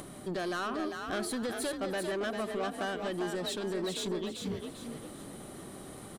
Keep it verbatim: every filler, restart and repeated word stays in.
dollars. Ensuite de ça, probablement, il va falloir faire des achats de machinerie.